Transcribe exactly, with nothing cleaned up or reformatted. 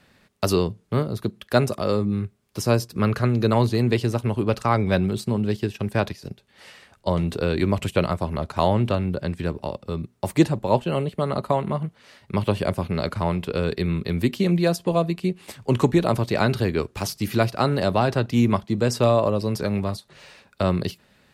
Also, ne, es gibt ganz, ähm, das heißt, man kann genau sehen, welche Sachen noch übertragen werden müssen und welche schon fertig sind. Und äh, ihr macht euch dann einfach einen Account, dann entweder äh, auf GitHub braucht ihr noch nicht mal einen Account machen, ihr macht euch einfach einen Account äh, im im Wiki, im Diaspora-Wiki und kopiert einfach die Einträge, passt die vielleicht an, erweitert die, macht die besser oder sonst irgendwas. Ähm, ich